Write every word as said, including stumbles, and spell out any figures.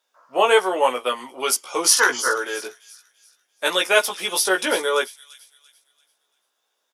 one every one of them was post-converted. Sure, sure. And, like, that's what people started doing. They're like,